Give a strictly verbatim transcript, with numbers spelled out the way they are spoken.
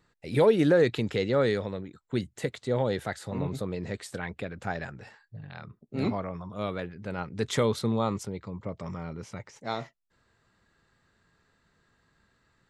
Jag gillar ju Kincaid, jag är ju honom skithögt. Jag har ju faktiskt honom mm. som min högst rankade tight end. Jag mm. har honom över den här, The Chosen One som vi kommer att prata om här alldeles strax. Ja.